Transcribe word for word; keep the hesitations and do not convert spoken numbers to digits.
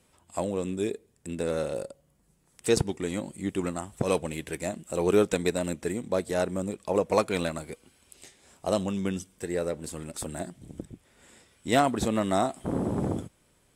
அவங்கள வந்து இந்த ஃபேஸ்புக்லேயும் யூடியூப்பில் நான் ஃபாலோ பண்ணிக்கிட்டு இருக்கேன். அதில் ஒரே ஒரு தம்பி தான் எனக்கு தெரியும், பாக்கி யாருமே வந்து அவ்வளோ பழக்கம் இல்லை எனக்கு. அதான் முன்பின் தெரியாத அப்படின்னு சொல்லி சொன்னேன். ஏன் அப்படி சொன்னேன்னா,